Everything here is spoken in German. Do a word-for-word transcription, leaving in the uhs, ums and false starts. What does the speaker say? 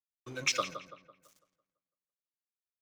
entstanden.